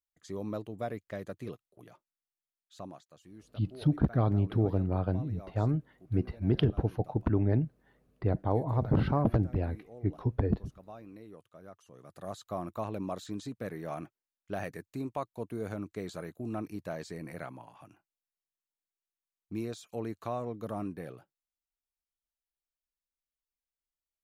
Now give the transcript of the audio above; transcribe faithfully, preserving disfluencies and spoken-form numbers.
ommeltu värikkäitä tilkkuja. Die Zuggarnituren waren intern mit Mittelpufferkupplungen der Bauart Scharfenberg gekuppelt. Koska vain ne, jotka jaksoivat raskaan kahlemarssin Siperiaan, lähetettiin pakkotyöhön keisarikunnan itäiseen erämaahan. Mies oli Karl Grandel.